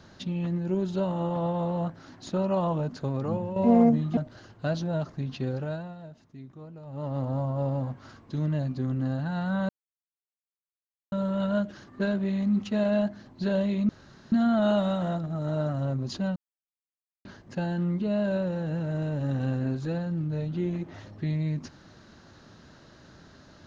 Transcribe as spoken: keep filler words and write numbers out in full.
این روزا سراغ تو رو میگن از وقتی که رفتی گلا دونه دونه ببین که زینب چه تنگ زندگی بیت